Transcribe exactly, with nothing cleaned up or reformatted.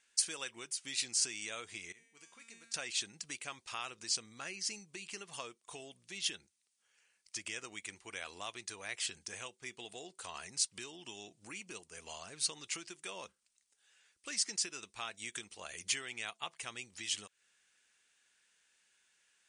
It's Phil Edwards, Vision C E O here, with a quick invitation to become part of this amazing beacon of hope called Vision. Together we can put our love into action to help people of all kinds build or rebuild their lives on the truth of God. Please consider the part you can play during our upcoming Vision.